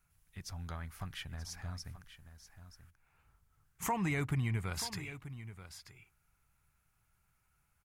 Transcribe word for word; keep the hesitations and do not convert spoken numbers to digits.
its ongoing function as housing. From the Open University. From the Open University.